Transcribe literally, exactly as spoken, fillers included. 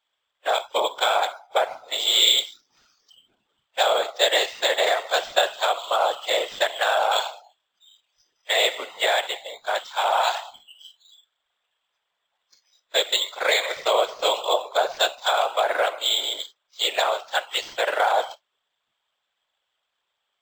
ณโอกาสบัดนี้เราจะได้แสดงพระสัทธรรมเทศนาในบุญญาณิเมกถาไปเป็นเครื่องโสดทรงองค์ศรัทธาบารมีที่เราท่านมิตรราช